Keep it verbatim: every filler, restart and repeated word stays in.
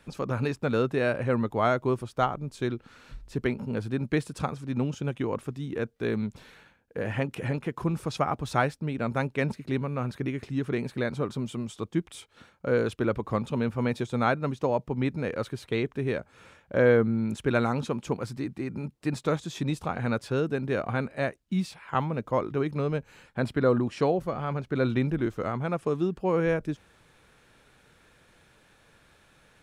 transfer, der næsten er lavet, det er, at Harry Maguire er gået fra starten til, til bænken. Altså, det er den bedste transfer, de nogensinde har gjort, fordi at øhm, han, han kan kun forsvare på seksten meter. Der er en ganske glimrende, når han skal ligge og clear for det engelske landshold, som, som står dybt, øh, spiller på kontra. Men for Manchester United, når vi står op på midten af og skal skabe det her, øh, spiller langsomt tung. Altså, det, det, er den, det er den største genistreg, han har taget, den der, og han er ishamrende kold. Det er jo ikke noget med, han spiller jo Luke Shaw før ham, han spiller Lindeløf før ham. Han har fået at vide, prøv her, det